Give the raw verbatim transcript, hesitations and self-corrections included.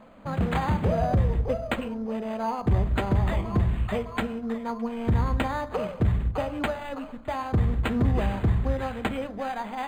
sixteen when it all broke off. eighteen when I went on nothing. February two thousand two, I went on and did what I had